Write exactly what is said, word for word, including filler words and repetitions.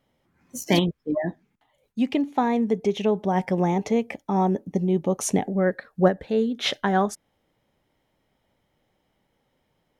Thank you. You can find the Digital Black Atlantic on the New Books Network webpage. I also